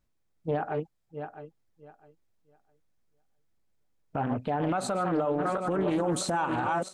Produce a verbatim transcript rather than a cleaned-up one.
يا أي يا أي فاهمك، يعني مثلا لو كل يوم ساعة